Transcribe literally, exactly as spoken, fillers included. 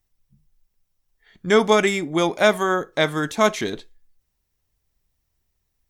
Nobody will ever, ever touch it.